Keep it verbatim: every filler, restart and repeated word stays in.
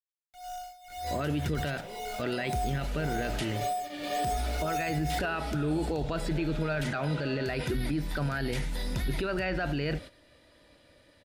और भी छोटा और लाइक यहाँ पर रख लें। और गाइज इसका आप लोगों को ओपेसिटी को थोड़ा डाउन कर ले, लाइक बीस कमा ले। उसके बाद गाइज आप लेयर